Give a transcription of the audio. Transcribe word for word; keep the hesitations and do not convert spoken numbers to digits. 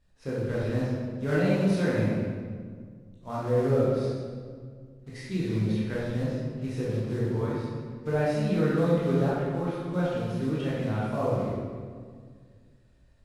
said the President. "Your name and surname?" "Andre Rose." "Excuse me, Mister President," he said in a clear voice, "but I see you are going to adopt a course of questions through which I cannot follow you."